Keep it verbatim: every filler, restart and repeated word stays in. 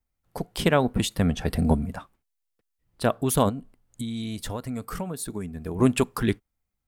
쿠키라고 표시되면 잘 된 겁니다. 자, 우선 이 저 같은 경우 크롬을 쓰고 있는데 오른쪽 클릭